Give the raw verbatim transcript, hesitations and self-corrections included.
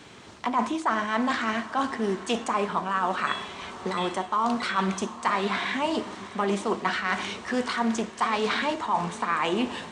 อันดับที่สามนะคะก็คือจิตใจของเราค่ะเราจะต้องทำจิตใจให้บริสุทธิ์นะคะคือทำจิตใจให้ผ่องใส